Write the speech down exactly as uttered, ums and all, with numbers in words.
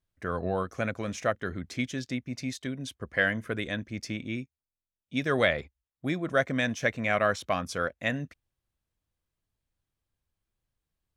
or clinical instructor who teaches D P T students preparing for the N P T E? Either way, we would recommend checking out our sponsor, N P T E.